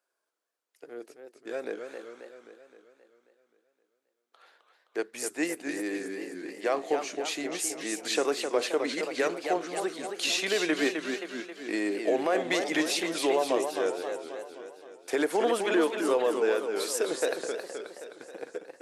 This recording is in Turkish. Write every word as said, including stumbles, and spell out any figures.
Evet, evet. Yani, yani, yani, yani. Ya biz değil, e, yan komşu şeyimiz, e, dışarıdaki başka bir il, yan komşumuzdaki kişiyle bile bir, e, online bir iletişimimiz olamaz yani. Telefonumuz bile yoktu zamanında yani.